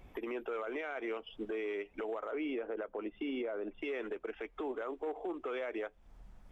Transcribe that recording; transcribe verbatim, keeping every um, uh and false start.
mantenimiento de balnearios, de los guardavidas, de la policía, del C I E N, de prefectura, un conjunto de áreas